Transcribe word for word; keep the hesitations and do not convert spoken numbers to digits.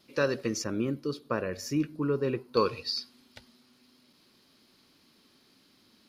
Lista de pensamientos para el círculo de lectores.